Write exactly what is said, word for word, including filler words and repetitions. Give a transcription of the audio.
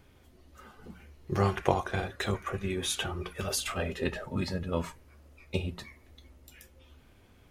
Brandtbacher co-produced and illustrated "Wizard of Id".